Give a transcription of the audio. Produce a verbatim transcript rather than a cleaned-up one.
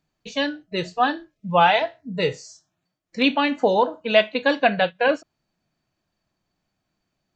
This one, wire this. three point four electrical conductors